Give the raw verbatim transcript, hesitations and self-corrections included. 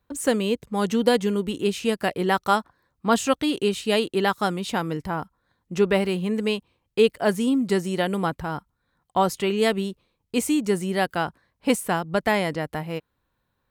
سمیت موجودہ جنوبی ایشیا کا علاقہ مشرقی ایشیائی علاقہ میں شامل تھا جو بحر ہند میں ایک عظیم جزیرہ نما تھا آسٹریلیا بھی اسی جزیرہ کا حصہ بتایا جاتا ہے ۔